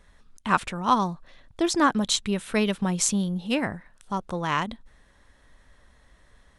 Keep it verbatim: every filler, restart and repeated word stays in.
After all, there's not much to be afraid of my seeing here, thought the lad.